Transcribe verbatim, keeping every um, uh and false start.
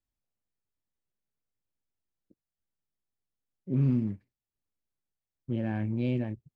Ừ, vậy là nghe là